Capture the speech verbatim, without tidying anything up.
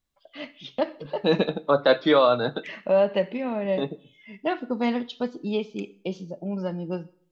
Ou até pior, né? Ou até pior, né? Não, eu fico vendo, tipo assim, e esse, esses, um dos amigos